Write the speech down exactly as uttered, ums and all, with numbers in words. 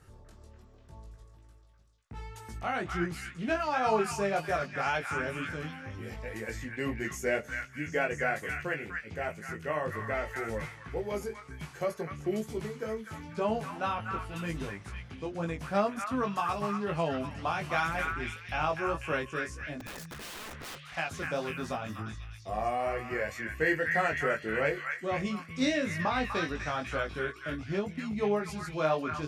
All right, Juice. You know how I always say I've got a guy for everything? Yeah, yes, you do, Big Seth. You've got a guy for printing, a guy for cigars, a guy for, what was it? Custom pool flamingos? Don't knock the flamingos. But when it comes to remodeling your home, my guy is Alvaro Freitas and Casabella Design Group. Ah, uh, yes, your favorite contractor, right? Well, he is my favorite contractor, and he'll be yours as well with just